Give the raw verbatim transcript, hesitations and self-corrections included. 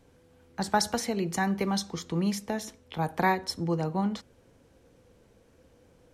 Es va especialitzar en temes costumistes, retrats, bodegons